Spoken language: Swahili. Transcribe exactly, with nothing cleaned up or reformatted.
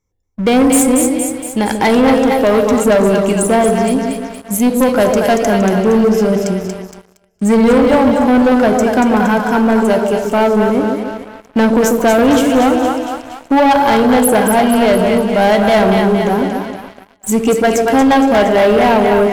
Densi na aina tofauti za uigizaji zipo katika tamaduni zote. Ziliungwa mkono katika mahakama za kifalme na kustawishwa kuwa aina za hali ya juu baada ya muda, zikipatikana kwa raia wote.